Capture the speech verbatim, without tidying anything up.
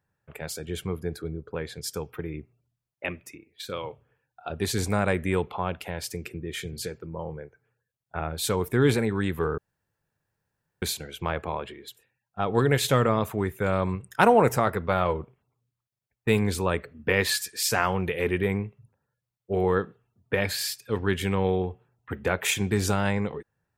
podcast. I just moved into a new place and still pretty empty. So uh, this is not ideal podcasting conditions at the moment. Uh, so if there is any reverb, listeners, my apologies. Uh, we're going to start off with, um, I don't want to talk about things like best sound editing or best original production design or